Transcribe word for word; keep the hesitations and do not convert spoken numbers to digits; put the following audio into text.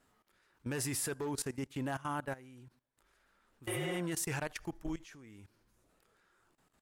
Mezi sebou se děti nehádají, vzájemně si hračku půjčují.